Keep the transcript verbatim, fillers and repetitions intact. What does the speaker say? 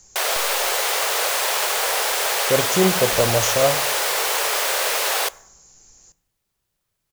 картинка тамаша.